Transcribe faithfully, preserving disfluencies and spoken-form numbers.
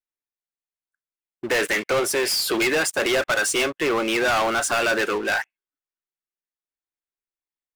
Desde entonces, su vida estaría para siempre unida a una sala de doblaje.